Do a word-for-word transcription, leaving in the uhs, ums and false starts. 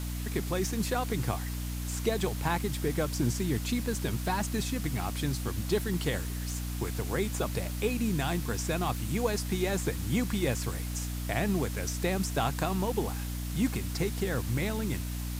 marketplace and shopping cart. Schedule package pickups and see your cheapest and fastest shipping options from different carriers, with the rates up to eighty-nine percent off U S P S and U P S rates. And with the Stamps dot com mobile app, you can take care of mailing and